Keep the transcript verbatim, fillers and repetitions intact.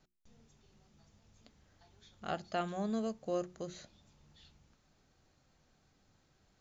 артамонова корпус